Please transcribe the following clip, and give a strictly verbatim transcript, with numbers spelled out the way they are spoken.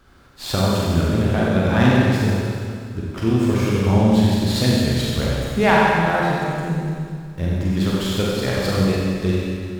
Zou je naar binnen gaan. En uiteindelijk is de, de clue voor Sherlock Holmes is de sandwich spread. Ja, daar is het. En die is ook, dat is echt zo'n de, de